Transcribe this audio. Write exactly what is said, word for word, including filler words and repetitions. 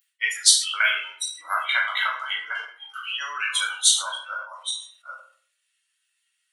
it explains you have kept company with people here in Scotland.